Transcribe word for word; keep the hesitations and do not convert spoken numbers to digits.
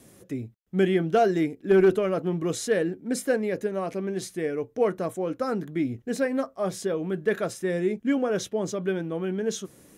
Miriam Dalli li rritornat minn Brussell mistennija tingħata Ministeru portafol tant kbir li se jnaqqas sew mid-dekasteri li huma responsabbli minnhom il-Ministru